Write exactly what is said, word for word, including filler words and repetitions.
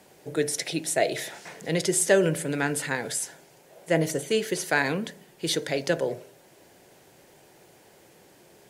goods to keep safe, and it is stolen from the man's house. Then if the thief is found, he shall pay double.